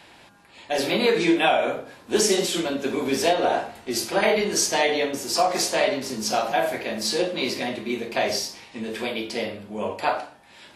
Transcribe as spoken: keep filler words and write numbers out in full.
As many of you know, this instrument, the vuvuzela, is played in the stadiums, the soccer stadiums in South Africa, and certainly is going to be the case in the twenty ten World Cup.